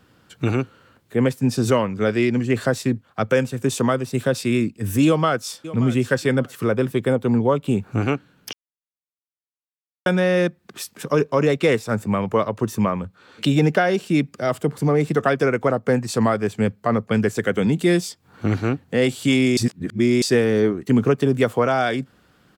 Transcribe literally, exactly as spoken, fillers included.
Mm-hmm. Και μέσα στην σεζόν. Δηλαδή, νομίζω έχει χάσει απέναντι σε αυτές τις ομάδες, έχει χάσει δύο μάτς. Δύο νομίζω έχει χάσει ένα από τη Φιλαδέλφια και ένα από το Milwaukee. Mm-hmm. Ήταν οριακές, αν θυμάμαι, από ό,τι θυμάμαι. Και γενικά έχει, αυτό που θυμάμαι, έχει το καλύτερο ρεκόρ απέναντι στις ομάδες με πάνω από πενήντα τοις εκατό νίκες. Mm-hmm. Έχει μπει σε τη μικρότερη διαφορά